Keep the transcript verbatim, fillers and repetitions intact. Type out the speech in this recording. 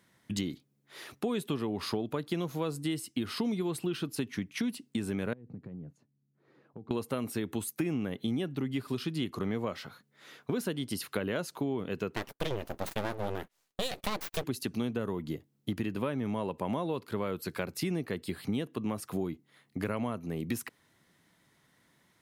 людей. Поезд уже ушел, покинув вас здесь, и шум его слышится чуть-чуть и замирает наконец. Около станции пустынно, и нет других лошадей, кроме ваших. Вы садитесь в коляску, это так принято после вагона, и как по степной дороге. И перед вами мало-помалу открываются картины, каких нет под Москвой. Громадные, бесконечные.